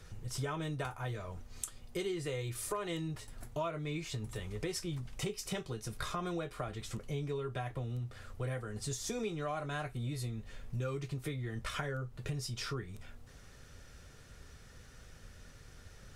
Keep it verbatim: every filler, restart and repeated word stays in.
It's Yaomen dot i o. It is a front-end automation thing. It basically takes templates of common web projects from Angular, Backbone, whatever, and it's assuming you're automatically using Node to configure your entire dependency tree.